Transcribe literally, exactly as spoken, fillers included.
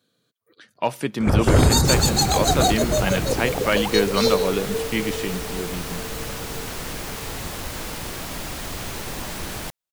Oft wird dem so gekennzeichneten außerdem eine zeitweilige Sonderrolle im Spielgeschehen zugewiesen.